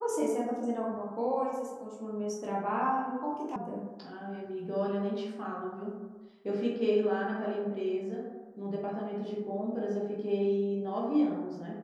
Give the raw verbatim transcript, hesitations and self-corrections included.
Você, você anda fazendo alguma coisa? Você continua no mesmo trabalho? Como que tá a vida? Ai, amiga, olha, nem te falo, viu? Eu fiquei lá naquela empresa, no departamento de compras, eu fiquei nove anos, né?